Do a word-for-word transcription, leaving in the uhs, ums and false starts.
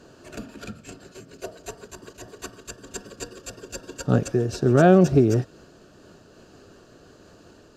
like this around here.